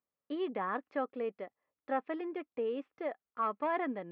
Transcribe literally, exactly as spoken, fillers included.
ഈ dark chocolate ട്രഫലിന്റെ taste അപാരം തന്നെ.